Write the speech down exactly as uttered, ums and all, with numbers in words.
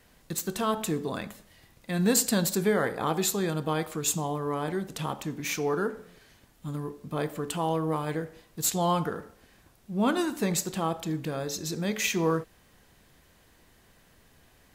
It's the top tube length. And this tends to vary. Obviously, on a bike for a smaller rider, the top tube is shorter. On the bike for a taller rider, it's longer. One of the things the top tube does is it makes sure